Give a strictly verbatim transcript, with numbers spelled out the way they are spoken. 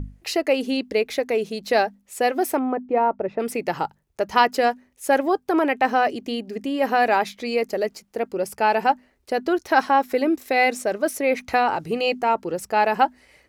प्रेक्षकैः प्रेक्षकैः च सर्वसम्मत्या प्रशंसितः, तथा च सर्वोत्तमनटः इति द्वितीयः राष्ट्रिय चलच्चित्र पुरस्कारः, चतुर्थः फिल्म् फेर् सर्वश्रेष्ठ अभिनेता पुरस्कारः,